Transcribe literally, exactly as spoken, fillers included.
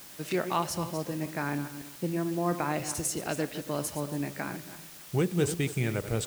If you're also holding a gun, then you're more biased to see other people as holding a gun. Wynne was speaking at a press